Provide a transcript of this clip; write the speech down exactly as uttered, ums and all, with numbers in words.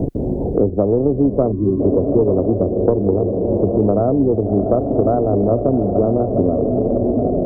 Els valors resultants d'unificació de la dita fórmula s'estimaran i el resultat serà la nota mitjana final.